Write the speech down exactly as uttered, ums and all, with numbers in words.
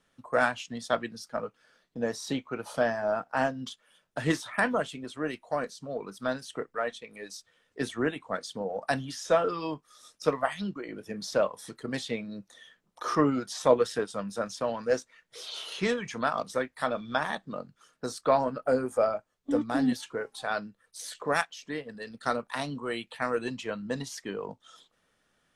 crash, and he's having this kind of, you know, secret affair. And his handwriting is really quite small. His manuscript writing is is really quite small, and he's so sort of angry with himself for committing crude solecisms and so on. There's huge amounts, like kind of madman has gone over the mm-hmm. manuscript and scratched in in kind of angry Carolingian minuscule.